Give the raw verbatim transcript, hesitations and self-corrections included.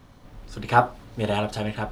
สวัสดีครับมีอะไรรับใช้ไหมครับ